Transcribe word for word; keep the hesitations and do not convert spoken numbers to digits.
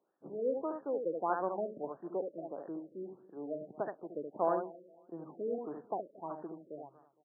Previously, the government was seated in the ability to respect the choice in who to start fighting for.